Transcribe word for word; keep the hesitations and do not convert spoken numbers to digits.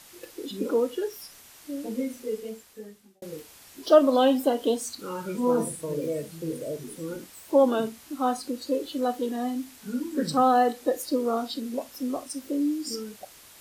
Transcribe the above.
Is he gorgeous? Yeah. And who's the guest person? John Malone's our guest. Oh, he's wonderful, yes, he's excellent. Former high school teacher, lovely man. Mm. Retired, but still writing lots and lots of things. Mm.